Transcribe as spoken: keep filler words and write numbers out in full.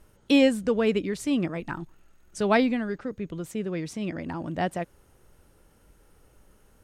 is the way that you're seeing it right now. So why are you going to recruit people to see the way you're seeing it right now when that's actually